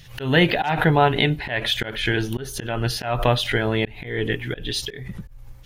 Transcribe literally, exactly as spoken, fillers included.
The Lake Acraman Impact Structure is listed on the South Australian Heritage Register.